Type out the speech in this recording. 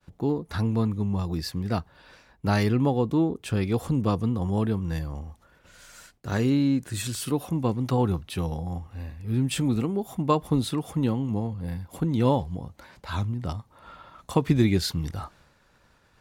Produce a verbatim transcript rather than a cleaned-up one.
없고 당번 근무하고 있습니다. 나이를 먹어도 저에게 혼밥은 너무 어렵네요. 나이 드실수록 혼밥은 더 어렵죠. 예, 요즘 친구들은 뭐 혼밥, 혼술, 혼영, 뭐 예, 혼여 뭐 다 합니다. 커피 드리겠습니다.